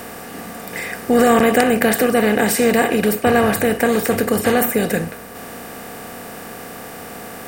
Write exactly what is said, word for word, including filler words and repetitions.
Uda honetan ikasturtearen hasiera hiruzpalau asteetan luzatuko zela zioten.